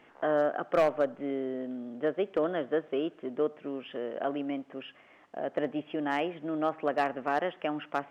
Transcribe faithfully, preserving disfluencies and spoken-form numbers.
uh, a prova de, de azeitonas, de azeite, de outros uh, alimentos uh, tradicionais no nosso Lagar de Varas, que é um espaço